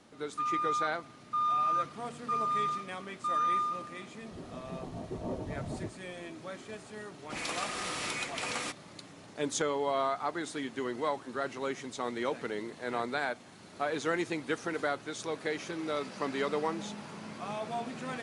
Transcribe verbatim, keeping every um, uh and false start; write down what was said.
Does the Chicos have? Uh, the Cross River location now makes our eighth location. Uh, we have six in Westchester, one in Boston. And so, uh, obviously, you're doing well. Congratulations on the opening. And on that, uh, is there anything different about this location uh, from the other ones? Uh, well, we try to